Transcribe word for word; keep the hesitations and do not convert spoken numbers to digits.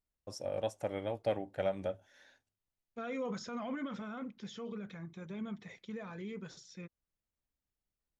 راستر الراوتر والكلام ده. ايوه، بس انا عمري ما فهمت شغلك، يعني انت دايما بتحكي لي عليه بس